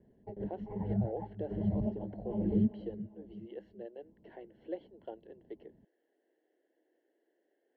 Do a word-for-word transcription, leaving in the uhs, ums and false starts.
Passen Sie auf, dass sich aus dem Problemchen, wie Sie es nennen, kein Flächenbrand entwickelt.